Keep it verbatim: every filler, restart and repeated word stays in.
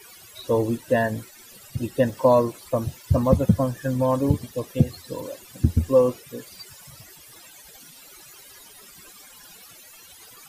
So we can we can call some some other function module. Okay, so I can close this.